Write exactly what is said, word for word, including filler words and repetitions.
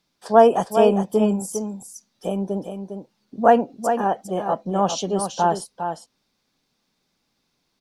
Flight attendants, attendant, attendant, winked at the obnoxious passenger.